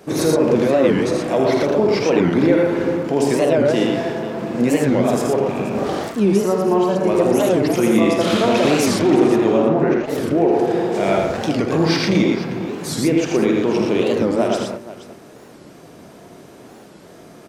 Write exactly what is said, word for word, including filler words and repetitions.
В целом добиваюсь. А уж такой школе грех после занятий не заниматься спортом. Есть возможность. Возможно, что есть. Можно использовать эту возможность. Спорт, какие-то кружки. Свет в школе тоже это значит.